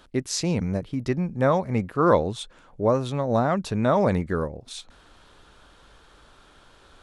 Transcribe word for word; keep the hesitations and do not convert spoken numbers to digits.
It seemed that he didn't know any girls, wasn't allowed to know any girls.